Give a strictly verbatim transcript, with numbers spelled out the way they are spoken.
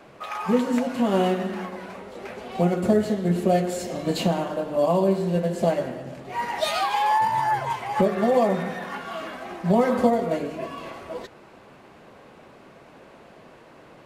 This is the time when a person reflects on the child that will always live inside of them. But more, more importantly,